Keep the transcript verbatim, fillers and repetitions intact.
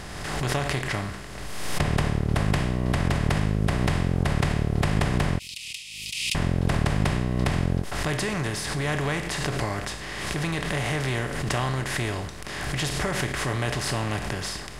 with our kick drum. By doing this, we add weight to the part, giving it a heavier, downward feel, which is perfect for a metal song like this.